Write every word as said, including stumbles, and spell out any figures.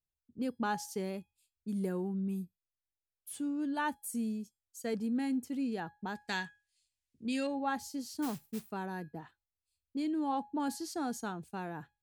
nípasẹ̀ ilẹ̀ omi tú láti sedimentary àpáta ni ó wá ṣíṣàn fífaradà. Nínú ọpọ́n ṣíṣàn Zamfara